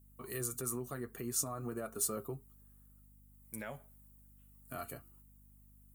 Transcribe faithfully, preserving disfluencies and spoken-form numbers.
is it? Does it look like a peace sign without the circle? No. Oh, okay.